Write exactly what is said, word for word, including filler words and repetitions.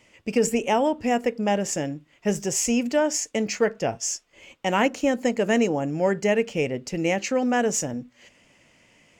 because the allopathic medicine has deceived us and tricked us. And I can't think of anyone more dedicated to natural medicine